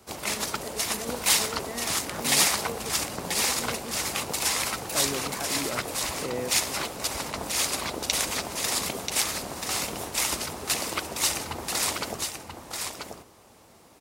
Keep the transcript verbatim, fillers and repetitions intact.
ايوه دي حقيقة. آه